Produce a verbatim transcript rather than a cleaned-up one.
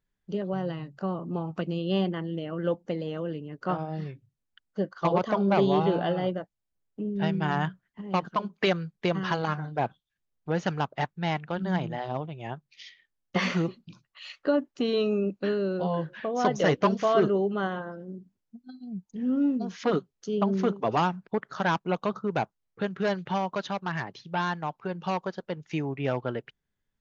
เรียกว่าอะไรอะก็มองไปในแง่นั้นแล้วลบไปแล้วอะไรเงี้ยก็ใช่คือเขาเขาก็ต้องแบทำดีบว่าหรืออะไรแบบอืมใช่ไหมใช่เราก็ค่ะต้องเตรียมเตรียมใช่พลังค่ะ แบบไว้สำหรับแอปแมนก็อืม เหนื่อยแล้วอย่างเงี้ยต้องฮึบ ก็จริงเออโอ้เพราะว่าเดี๋สงสัยยวคุณพ่อต้องฝึกรู้มาอืมอืมต้องฝึกจริงต้องฝึกแบบว่าพูดครับแล้วก็คือแบบเพื่อนเพื่อนพ่อก็ชอบมาหาที่บ้านเนาะเพื่อนพ่อก็จะเป็นฟิลเดียวกันเลย